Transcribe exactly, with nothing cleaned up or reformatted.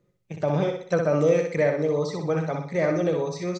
estamos tratando de crear negocios, bueno, estamos creando negocios